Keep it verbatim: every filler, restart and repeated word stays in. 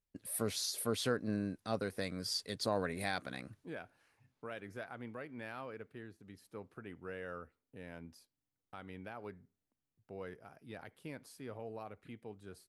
for for certain other things, it's already happening. Yeah, right. Exactly. I mean, right now it appears to be still pretty rare, and I mean that would, boy, uh, yeah, I can't see a whole lot of people just